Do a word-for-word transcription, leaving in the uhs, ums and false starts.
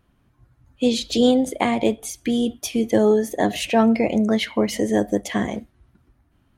His genes added speed to those of stronger English horses of the time.